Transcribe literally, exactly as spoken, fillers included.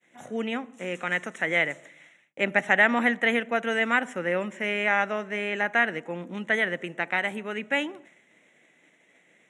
junio eh, con estos talleres. Empezaremos el tres y el cuatro de marzo de once a dos de la tarde con un taller de pintacaras y body paint.